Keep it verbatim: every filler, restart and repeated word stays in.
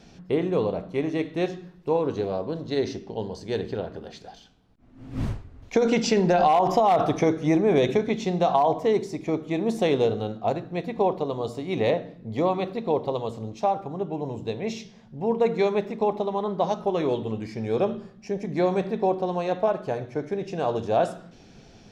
elli olarak gelecektir. Doğru cevabın C şıkkı olması gerekir arkadaşlar. Kök içinde altı artı kök yirmi ve kök içinde altı eksi kök yirmi sayılarının aritmetik ortalaması ile geometrik ortalamasının çarpımını bulunuz demiş. Burada geometrik ortalamanın daha kolay olduğunu düşünüyorum. Çünkü geometrik ortalama yaparken kökün içine alacağız.